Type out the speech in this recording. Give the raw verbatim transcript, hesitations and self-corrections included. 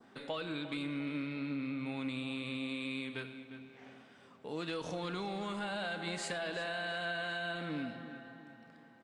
قلب منيب ادخلوها بسلام